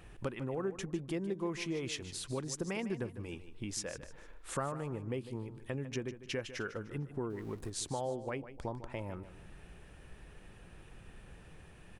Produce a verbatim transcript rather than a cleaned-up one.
But in order to begin negotiations, what is demanded of me, he said, frowning and making an energetic gesture of inquiry with his small, white, plump hand.